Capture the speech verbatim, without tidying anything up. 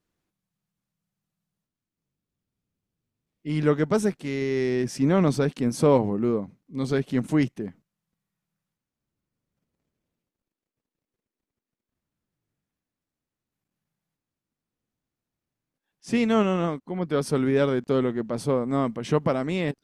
Y lo que pasa es que si no, no sabés quién sos, boludo. No sabés quién fuiste. Sí, no, no, no. ¿Cómo te vas a olvidar de todo lo que pasó? No, pa- yo para mí es